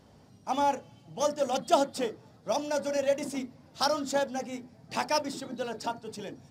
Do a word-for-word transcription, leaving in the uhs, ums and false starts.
আমার বলতে লজ্জা হচ্ছে রমনা জোনের এডিসি হারুন সাহেব নাকি ঢাকা বিশ্ববিদ্যালয়ের ছাত্র ছিলেন।